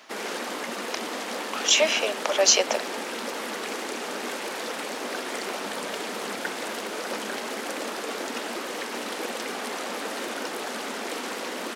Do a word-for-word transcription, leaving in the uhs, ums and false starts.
Включи фильм «Паразиты».